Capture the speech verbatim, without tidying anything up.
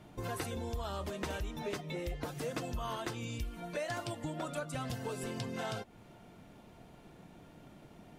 kasimu wawe ngali pede ate mumani bera mugumu totya mukozi muna